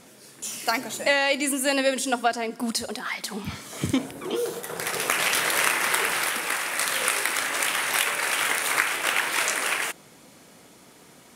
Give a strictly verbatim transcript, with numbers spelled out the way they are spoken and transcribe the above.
Dankeschön. Äh, in diesem Sinne, wir wünschen noch weiterhin gute Unterhaltung.